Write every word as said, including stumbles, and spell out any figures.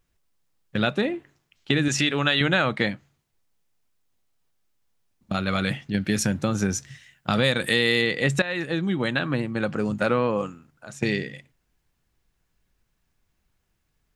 ¿Te late? ¿Quieres decir una y una o qué? Vale, vale, yo empiezo entonces. A ver, eh, esta es, es muy buena, me, me la preguntaron hace...